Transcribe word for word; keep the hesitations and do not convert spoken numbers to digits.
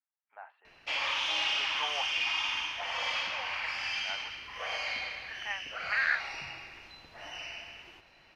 Massive. Ignore him. No, what do you think?